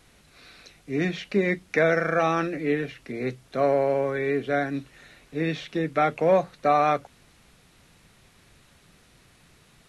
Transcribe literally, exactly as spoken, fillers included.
Iski kerran, iski toisen, iskipä kohtaa.